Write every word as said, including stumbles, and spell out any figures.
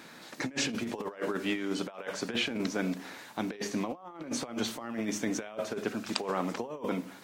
commission people to write reviews about exhibitions, and I'm based in Milan, and so I'm just farming these things out to different people around the globe. And